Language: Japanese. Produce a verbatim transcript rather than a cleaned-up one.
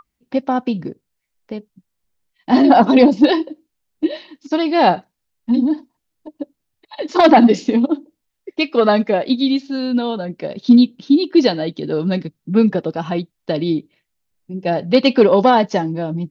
ペッパーピッグ。ペあわかりますそれが、そうなんですよ。結構なんか、イギリスのなんか、皮肉、皮肉じゃないけど、なんか文化とか入ったり、なんか出てくるおばあちゃんがめっ